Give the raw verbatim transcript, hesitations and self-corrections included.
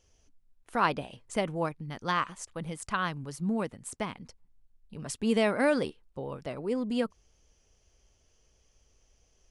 "Friday," said Wharton at last, when his time was more than spent. "You must be there early, for there will be a